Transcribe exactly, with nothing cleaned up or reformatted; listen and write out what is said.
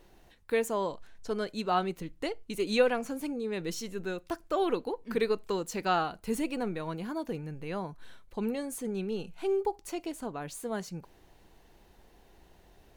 그래서 저는 이 마음이 들 때 이제 이어량 선생님의 메시지도 딱 떠오르고 음. 그리고 또 제가 되새기는 명언이 하나 더 있는데요. 법륜 스님이 행복책에서 말씀하신 거